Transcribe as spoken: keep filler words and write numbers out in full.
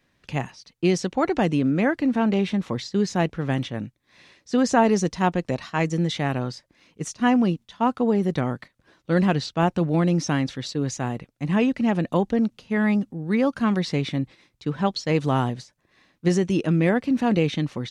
podcast is supported by the American Foundation for Suicide Prevention. Suicide is a topic that hides in the shadows. It's time we talk away the dark, learn how to spot the warning signs for suicide, and how you can have an open, caring, real conversation to help save lives. Visit the American Foundation for